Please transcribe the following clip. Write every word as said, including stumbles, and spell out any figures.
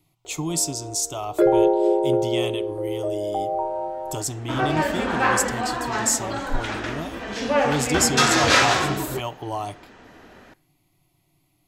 choices and stuff, but in the end it really doesn't mean anything. It always takes you to the same point anyway. Whereas this, it was like, I felt like